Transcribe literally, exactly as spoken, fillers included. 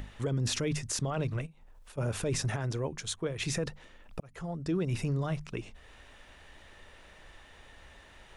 remonstrated smilingly, for her face and hands are ultra square. She said, "But I can't do anything lightly."